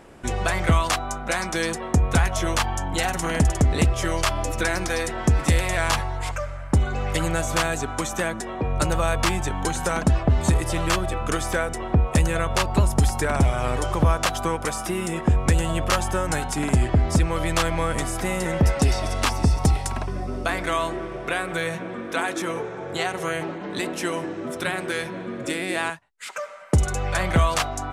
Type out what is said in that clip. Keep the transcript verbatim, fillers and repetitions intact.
Bankroll, бренды, трачу нервы, лечу в тренды, где я? И не на связи, пустяк, она в обиде, пусть так. Все эти люди грустят, я не работал спустя рукава, так что прости, меня не просто найти. Всему виной мой инстинкт. Десять из десяти. Bankroll, бренды, трачу нервы, лечу в тренды, где я? Bankroll.